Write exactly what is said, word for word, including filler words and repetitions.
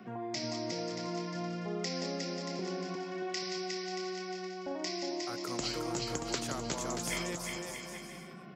I come through, chop off six.